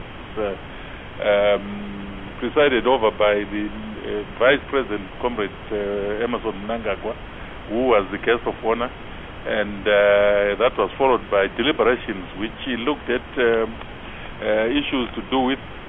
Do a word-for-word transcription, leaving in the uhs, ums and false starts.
uh, um, presided over by the uh, Vice President, Comrade uh, Emmerson Mnangagwa, who was the guest of honor, and uh, that was followed by deliberations which looked at um, uh, issues to do with